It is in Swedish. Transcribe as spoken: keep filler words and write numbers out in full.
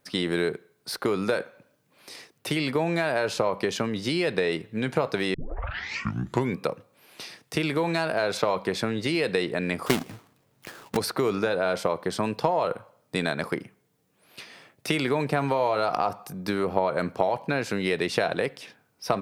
skriver du skulder. Tillgångar är saker som ger dig, nu pratar vi punkt då. Tillgångar är saker som ger dig energi. Och skulder är saker som tar din energi. Tillgång kan vara att du har en partner som ger dig kärlek.